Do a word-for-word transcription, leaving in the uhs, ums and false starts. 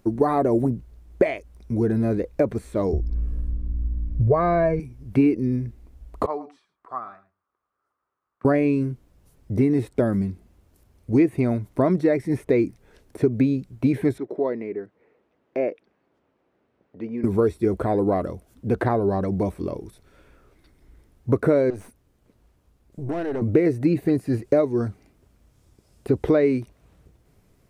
Rado, we back with another episode. Why didn't Coach Prime bring Dennis Thurman with him from Jackson State to be defensive coordinator at the University of Colorado, the Colorado Buffaloes? Because one of the best defenses ever to play